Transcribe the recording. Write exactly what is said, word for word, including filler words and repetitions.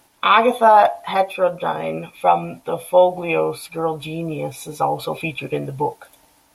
Agatha Heterodyne from the Foglios Girl Genius is also featured in the book.